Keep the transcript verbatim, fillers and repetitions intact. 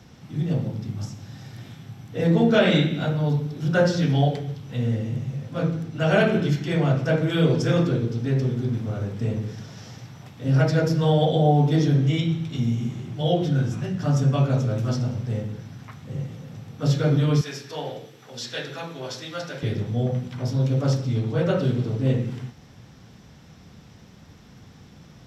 いうふうに思っています。えー、今回あの古田知事も、えーまあ、長らく岐阜県は自宅療養ゼロということで取り組んでこられて、えー、はちがつの下旬に、えーまあ、大きなですね感染爆発がありましたので、えーまあ、宿泊療養施設等をしっかりと確保はしていましたけれども、まあ、そのキャパシティを超えたということで、